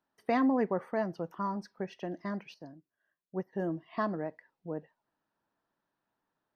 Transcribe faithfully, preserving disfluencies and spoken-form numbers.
The family were friends with Hans Christian Andersen, with whom Hammerich would